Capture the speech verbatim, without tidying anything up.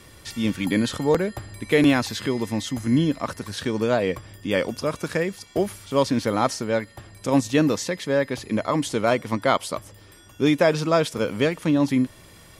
die een vriendin is geworden, de Keniaanse schilder van souvenirachtige schilderijen die hij opdrachten geeft, of, zoals in zijn laatste werk, transgender sekswerkers in de armste wijken van Kaapstad. Wil je tijdens het luisteren werk van Jan zien?